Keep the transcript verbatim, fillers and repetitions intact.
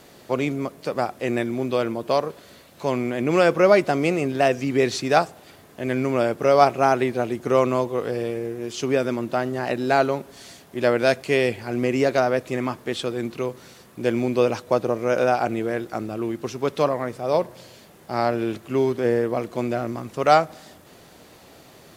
por ir en el mundo del motor, con el número de pruebas y también en la diversidad en el número de pruebas, rally, rally crono, eh, subidas de montaña, slalom, y la verdad es que Almería cada vez tiene más peso dentro del mundo de las cuatro ruedas a nivel andaluz. Y por supuesto al organizador, al Club de Balcón de Almanzora,